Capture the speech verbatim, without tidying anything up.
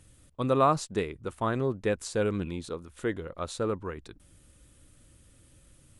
On the last day, the final death ceremonies of the figure are celebrated.